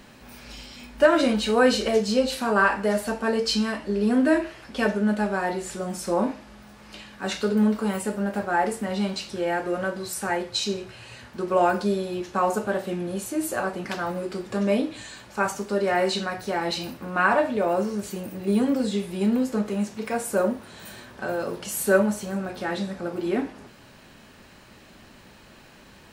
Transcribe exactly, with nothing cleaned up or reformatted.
Então, gente, hoje é dia de falar dessa paletinha linda que a Bruna Tavares lançou. Acho que todo mundo conhece a Bruna Tavares, né, gente? Que é a dona do site, do blog Pausa para Feminices. Ela tem canal no YouTube também. Faz tutoriais de maquiagem maravilhosos, assim, lindos, divinos. Não tem explicação uh, o que são, assim, as maquiagens daquela guria.